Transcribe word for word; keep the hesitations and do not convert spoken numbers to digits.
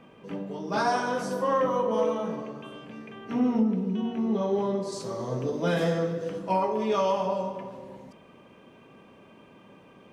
will last for a while. Mm-hmm. Once on the land, are we all